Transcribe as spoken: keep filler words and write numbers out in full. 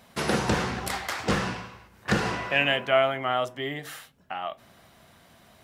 Internet darling Miles B, out.